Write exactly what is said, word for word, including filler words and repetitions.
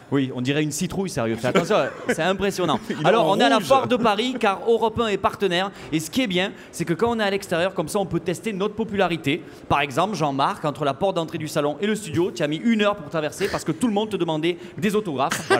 Oui, on dirait une citrouille, sérieux. Fais attention, c'est impressionnant. Alors, on est à la foire de Paris, car Europe un est partenaire. Et ce qui est bien, c'est que quand on est à l'extérieur, comme ça, on peut tester notre popularité. Par exemple, Jean-Marc, entre la porte d'entrée du salon et le studio, tu as mis une heure pour traverser parce que tout le monde te demandait des autographes. Voilà.